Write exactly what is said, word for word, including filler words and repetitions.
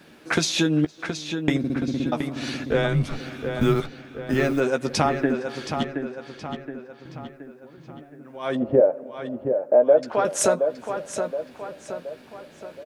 Christian, Christian, Christian and uh, yeah, at the time, at the time, at the time, at the time, why are you here? Why are you here? And that's quite sad. That's quite sad. That's quite sad. That's quite sad.